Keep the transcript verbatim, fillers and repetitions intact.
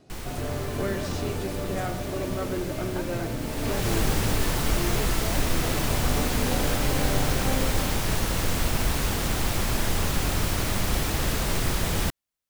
Or she just would have little rubbers under the